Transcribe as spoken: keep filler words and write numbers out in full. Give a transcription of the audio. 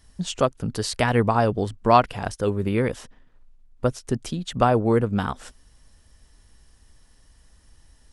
instruct them to scatter Bibles broadcast over the earth, but to teach by word of mouth.